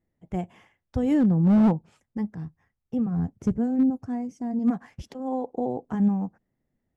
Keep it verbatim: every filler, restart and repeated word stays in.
で、というのも、なんか、今、自分の会社に、まあ、人を、あの、